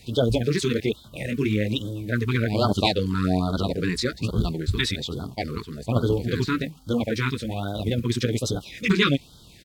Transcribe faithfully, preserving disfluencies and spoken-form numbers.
Già, la zona concessione perché eh, Empoli è in grande pagamento. Avevamo stato una, una giornata per Venezia, ci sta portando questo. Eh sì, adesso vediamo. Eh, no, insomma, è stato molto importante, avevamo pareggiato, insomma, vediamo un po' che succede questa sera. Ne parliamo